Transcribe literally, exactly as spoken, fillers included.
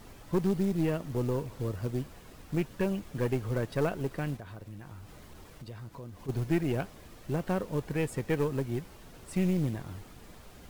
ᱦᱩᱫᱦᱩᱫᱤ ᱨᱮᱭᱟᱜ ᱵᱚᱞᱚ ᱦᱚᱨ ᱦᱟᱹᱵᱤᱡ ᱢᱤᱫᱴᱟᱝ ᱜᱟᱹᱰᱤ ᱜᱷᱚᱲᱟ ᱪᱟᱞᱟᱜ ᱞᱮᱠᱟᱱ ᱰᱟᱦᱟᱨ ᱢᱮᱱᱟᱜᱼᱟ, ᱡᱟᱦᱟᱸ ᱠᱷᱚᱱ ᱦᱩᱫᱦᱩᱫᱤ ᱨᱮᱭᱟᱜ ᱞᱟᱛᱟᱨ ᱚᱛᱨᱮ ᱥᱮᱴᱮᱨᱚᱜ ᱞᱟᱹᱜᱤᱫ ᱥᱤᱬᱤ ᱢᱮᱱᱟᱜᱼᱟ ᱾